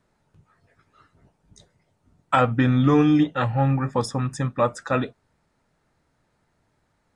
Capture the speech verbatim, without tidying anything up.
I've been lonely and hungry for something practically